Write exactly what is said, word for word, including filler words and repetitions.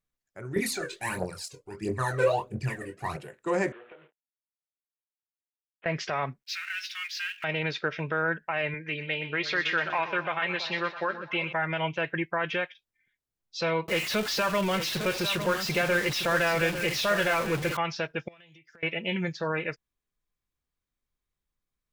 and research analyst with the Environmental Integrity Project. Go ahead, Griffin. Thanks, Tom. So as Tom said, my name is Griffin Bird. I am the main researcher and author behind this new report with the Environmental Integrity Project. So it took several months to put this report together. It started out, it started out with the concept of wanting to create an inventory of